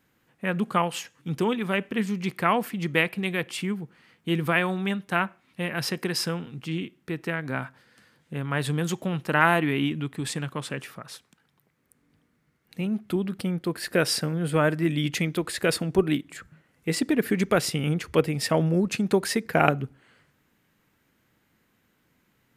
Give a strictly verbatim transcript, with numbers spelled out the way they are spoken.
é, do cálcio. Então ele vai prejudicar o feedback negativo e ele vai aumentar é, a secreção de P T H. É mais ou menos o contrário aí do que o Cinecal sete faz. Nem tudo que é intoxicação em usuário de lítio é intoxicação por lítio. Esse perfil de paciente, o potencial multi-intoxicado,